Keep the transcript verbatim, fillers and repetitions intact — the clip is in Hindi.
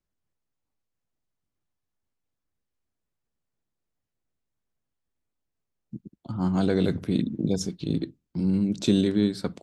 हाँ अलग अलग भी, जैसे कि चिल्ली भी सब